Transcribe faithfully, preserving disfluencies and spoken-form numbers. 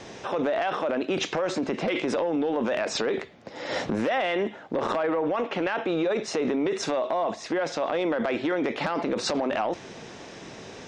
on each person to take his own lulav ve'esrig, then l'chayra one cannot be yotzei the mitzvah of Sfiras HaOmer by hearing the counting of someone else.